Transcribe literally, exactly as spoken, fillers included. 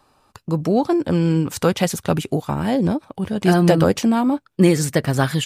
geboren. Auf Deutsch heißt es, glaube ich, Oral, ne? Oder die, ähm, der deutsche Name? Nee, das ist der kasachische